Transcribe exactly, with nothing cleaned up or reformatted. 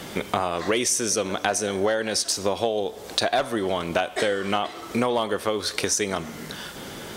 uh, racism as an awareness to the whole, to everyone, that they're not no longer focusing on